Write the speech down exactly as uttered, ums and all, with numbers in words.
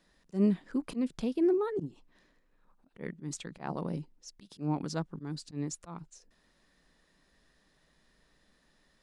Then who can have taken the money? Muttered Mister Galloway, speaking what was uppermost in his thoughts.